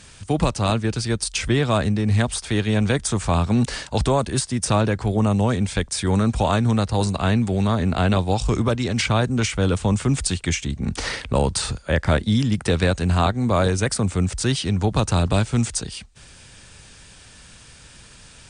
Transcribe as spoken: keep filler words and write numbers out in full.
Wuppertal wird es jetzt schwerer, in den Herbstferien wegzufahren. Auch dort ist die Zahl der Corona-Neuinfektionen pro hunderttausend Einwohner in einer Woche über die entscheidende Schwelle von fünfzig gestiegen. Laut R K I liegt der Wert in Hagen bei sechsundfünfzig, in Wuppertal bei fünfzig.